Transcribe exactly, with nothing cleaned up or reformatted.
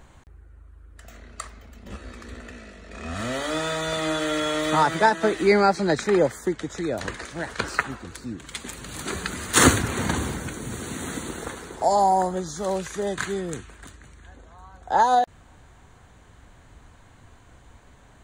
Oh, I forgot to put earmuffs on the Trio. Freak the Trio. Crap, it's freaking cute. Oh, it's so sick, dude. Uh,